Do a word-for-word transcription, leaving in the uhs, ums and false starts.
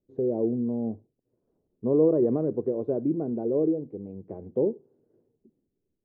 sé, aún no, no logra llamarme, porque, o sea, vi Mandalorian, que me encantó,